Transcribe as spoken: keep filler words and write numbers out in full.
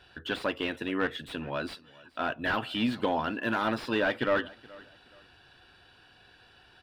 just like Anthony Richardson was. Uh, now he's gone, and honestly, I could argue